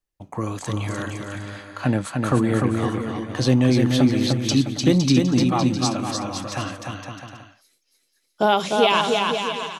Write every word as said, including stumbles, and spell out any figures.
growth in your, in your kind of kind career, career, because I know you've deep, deep, been deeply involved in stuff for a long time. Oh, yeah, yeah, yeah.